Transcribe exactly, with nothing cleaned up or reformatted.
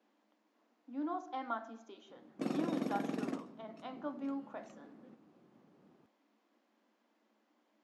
Eunos M R T Station, New Industrial Road and Anchorvale Crescent.